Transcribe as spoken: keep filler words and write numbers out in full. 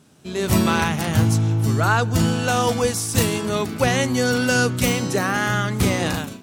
Lift my hands, for I will always sing of when your love came down, yeah.